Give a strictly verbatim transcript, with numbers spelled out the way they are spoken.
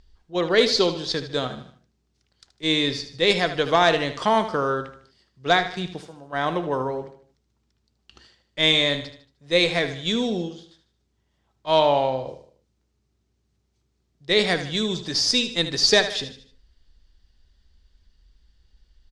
what race soldiers have done is they have divided and conquered black people from around the world, and they have used uh, they have used deceit and deception